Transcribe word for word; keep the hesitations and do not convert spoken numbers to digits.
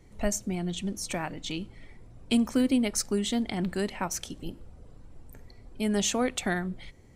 pest management strategy, including exclusion and good housekeeping. In the short term,